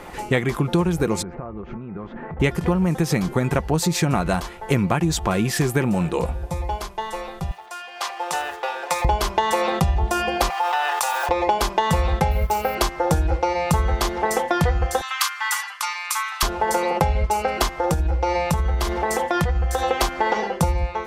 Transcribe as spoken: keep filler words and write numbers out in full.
y agricultores de los Estados Unidos y actualmente se encuentra posicionada en varios países del mundo.